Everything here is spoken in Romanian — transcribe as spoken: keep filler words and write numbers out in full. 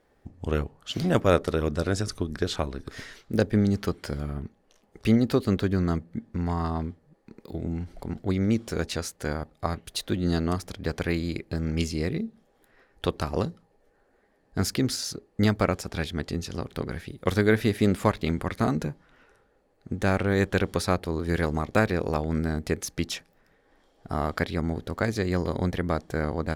rău. Și nu neapărat rău, dar înseamnă că o greșeală. Da, pe mine tot, pe mine tot întotdeauna m-a uimit această aptitudine noastră de a trăi în mizerie totală, în schimb neapărat să atragem atenție la ortografie. Ortografia fiind foarte importantă, dar este răpăsatul Viorel Mardare la un TED speech care eu am avut ocazia, el a întrebat